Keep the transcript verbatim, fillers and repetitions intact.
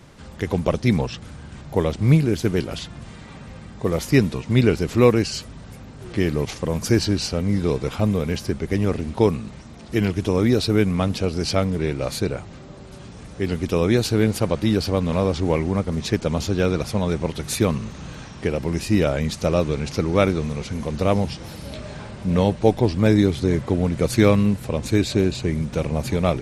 que compartimos con las miles de velas, con las cientos, miles de flores que los franceses han ido dejando en este pequeño rincón, en el que todavía se ven manchas de sangre en la acera, en el que todavía se ven zapatillas abandonadas o alguna camiseta más allá de la zona de protección que la policía ha instalado en este lugar y donde nos encontramos. No pocos medios de comunicación franceses e internacionales